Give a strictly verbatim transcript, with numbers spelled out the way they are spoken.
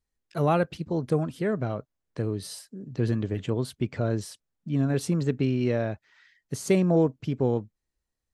a lot of people don't hear about those those individuals because, you know, there seems to be uh, the same old people